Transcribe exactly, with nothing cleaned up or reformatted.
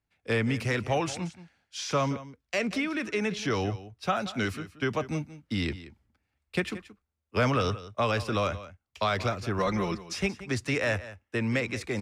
Uh, Michael Poulsen, som angiveligt ind i et show tager en snøffel, dypper den i ketchup, remoulade og ristet løg, og er klar til rock'n'roll. Tænk, hvis det er den magiske